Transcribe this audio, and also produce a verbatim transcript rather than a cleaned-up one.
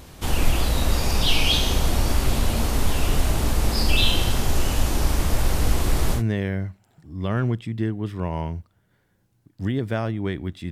There, learn what you did was wrong, reevaluate what you